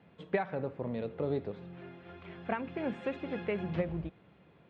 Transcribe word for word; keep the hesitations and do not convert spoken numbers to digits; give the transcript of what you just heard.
успяха да формират правителство. В рамките на същите тези две години